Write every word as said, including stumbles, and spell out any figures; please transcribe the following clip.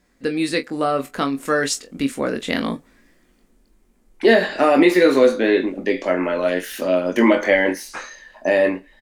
the music love come first before the channel? Yeah, uh, music has always been a big part of my life uh, through my parents. And